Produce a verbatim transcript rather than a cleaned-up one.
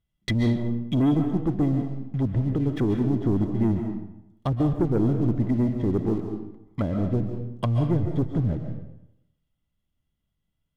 ചിങ്ങൽ ലീലക്കൂട്ടത്തെയും ബുദ്ധിമുട്ടുള്ള ചോദ്യങ്ങൾ ചോദിക്കുകയും അദ്ദേഹത്തെ വെള്ളം കുടിപ്പിക്കുകയും ചെയ്തപ്പോൾ മാനേജർ ആകെ അസ്വസ്ഥനായി.